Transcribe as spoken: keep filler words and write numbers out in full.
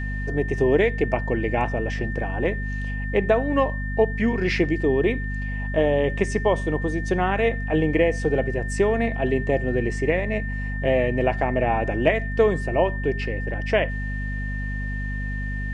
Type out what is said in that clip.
trasmettitore che va collegato alla centrale e da uno o più ricevitori eh, che si possono posizionare all'ingresso dell'abitazione, all'interno delle sirene, eh, nella camera da letto, in salotto, eccetera. Cioè